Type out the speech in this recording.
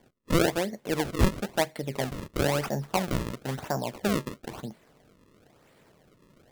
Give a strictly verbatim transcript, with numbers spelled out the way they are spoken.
However, it is least effective against bears and fungi in some alternative systems.